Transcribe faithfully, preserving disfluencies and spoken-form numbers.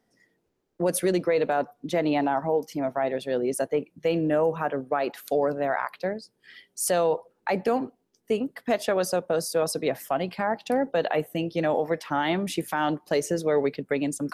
what's really great about Jenny and our whole team of writers really is that they, they know how to write for their actors. So I don't think Petra was supposed to also be a funny character, but I think, you know, over time she found places where we could bring in some